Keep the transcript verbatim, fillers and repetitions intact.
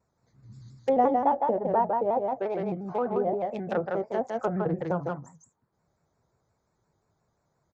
Plantas herbáceas perennifolias en rosetas con rizomas.